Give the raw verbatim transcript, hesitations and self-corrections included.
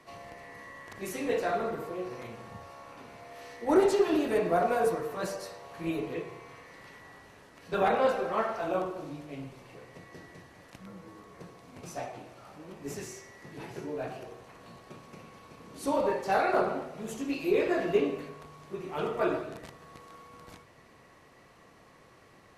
We see the Charanam before it end. Originally, when Varnas were first created, the Varnas were not allowed to be end here. Exactly. This is, you have to go back here. So the Charanam used to be either linked to the Anupallavi